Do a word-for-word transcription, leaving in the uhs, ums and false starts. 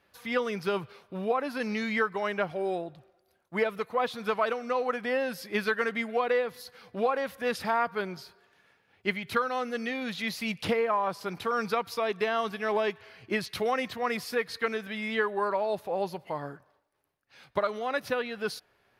feelings of what is a new year going to hold? We have the questions of, I don't know what it is. Is there going to be what ifs? What if this happens? If you turn on the news, you see chaos and turns upside down, and you're like, is twenty twenty-six going to be the year where it all falls apart? But I want to tell you this